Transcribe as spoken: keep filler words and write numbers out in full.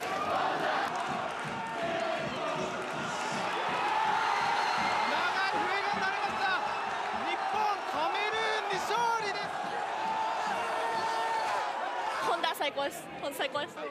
最高です。本当最高です。